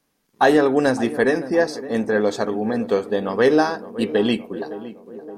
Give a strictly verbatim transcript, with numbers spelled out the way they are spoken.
Hay algunas diferencias entre los argumentos de novela y película.